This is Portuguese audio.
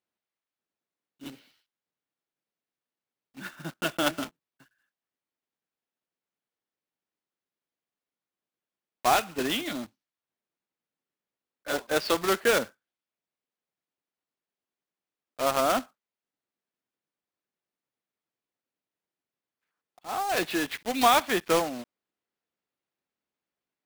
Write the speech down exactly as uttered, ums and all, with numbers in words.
Hum. Padrinho? É, é sobre o quê? Aham. Ah, é ti- tipo máfia, então.